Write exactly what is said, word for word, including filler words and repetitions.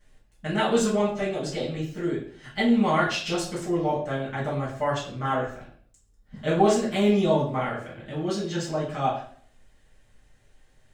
And that was the one thing that was getting me through. In March, just before lockdown, I done my first marathon. It wasn't any old marathon. It wasn't just like a